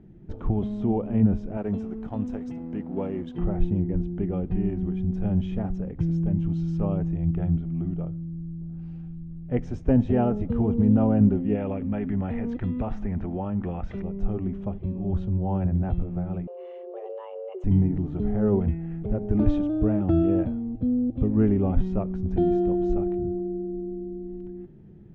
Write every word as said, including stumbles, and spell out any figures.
Of course, saw Anus adding to the context of big waves crashing against big ideas, which in turn shatter existential society and games of Ludo. Existentiality caused me no end of, yeah, like maybe my head's combusting into wine glasses like totally fucking awesome wine in Napa Valley. With the nine knitting needles of heroin, that delicious brown, yeah. But really life sucks until you stop sucking.